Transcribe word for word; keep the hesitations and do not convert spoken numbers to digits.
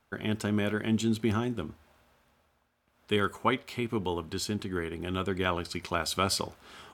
antimatter engines behind them. They are quite capable of disintegrating another Galaxy-class vessel,